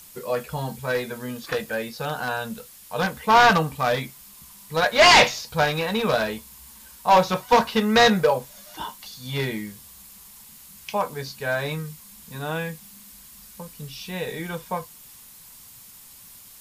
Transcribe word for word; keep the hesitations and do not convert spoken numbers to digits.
I can't play the RuneScape beta, and I don't plan on play, play yes, playing it anyway. Oh, it's a fucking member. Oh, fuck you. Fuck this game, you know? Fucking shit. Who the fuck?